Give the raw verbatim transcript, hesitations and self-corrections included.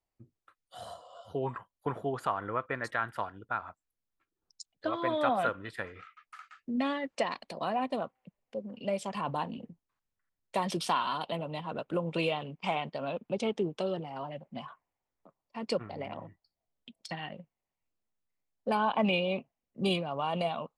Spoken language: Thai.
ครูคุณครูสอนหรือว่าเป็นอาจารย์สอนหรือเปล่าครับหรือก็ว่าเป็นจ็อบเสริมเฉยน่าจะแต่ว่าน่าจะแบบเป็นในสถาบันการศึกษาอะไรแบบเนี้ยค่ะแบบโรงเรียนแทนแต่ว่าไม่ใช่ติวเตอร์แล้วอะไรแบบเนี้ยค่ะถ้าจๆอืบไปแล้วมใช่แล้วอันนี้มีแบบว่าแนว